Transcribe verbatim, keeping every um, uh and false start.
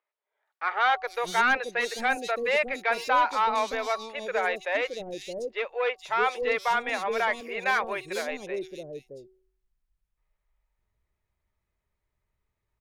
अहाँक दोकान सदिखन ततेक गंदा आ अव्यवस्थित रहैत अछि जे ओहि ठाम जयबामे हमरा घृणा होइत रहैत अछि।